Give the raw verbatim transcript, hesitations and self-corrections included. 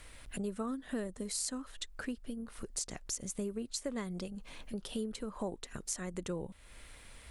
and Yvonne heard those soft, creeping footsteps as they reached the landing and came to a halt outside the door.